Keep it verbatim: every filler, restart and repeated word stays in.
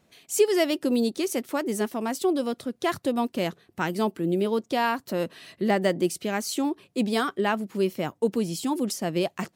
Si vous avez communiqué cette fois des informations de votre carte bancaire, par exemple le numéro de carte, la date d'expiration, eh bien là, vous pouvez faire opposition, vous le savez, à